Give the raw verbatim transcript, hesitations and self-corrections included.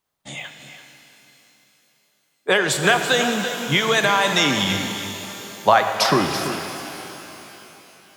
There's nothing you and I need like truth.